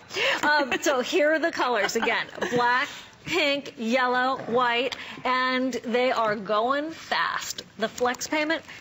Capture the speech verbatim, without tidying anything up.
Um, so here are the colors again: black, pink, yellow, white, and they are going fast. The flex payment